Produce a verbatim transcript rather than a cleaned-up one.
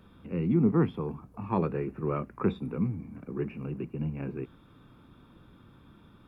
A universal holiday throughout Christendom, originally beginning as a